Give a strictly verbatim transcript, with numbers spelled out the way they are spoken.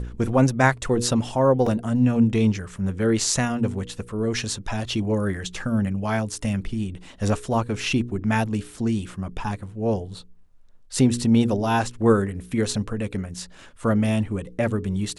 with one's back towards some horrible and unknown danger from the very sound of which the ferocious Apache warriors turn in wild stampede as a flock of sheep would madly flee from a pack of wolves, seems to me the last word in fearsome predicaments for a man who had ever been used to